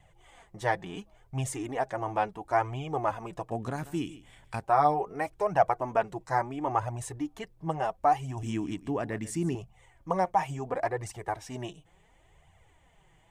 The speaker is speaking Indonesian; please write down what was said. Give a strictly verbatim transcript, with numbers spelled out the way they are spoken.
Jadi, misi ini akan membantu kami memahami topografi, atau Nekton dapat membantu kami memahami sedikit mengapa hiu-hiu itu ada di sini, mengapa hiu berada di sekitar sini.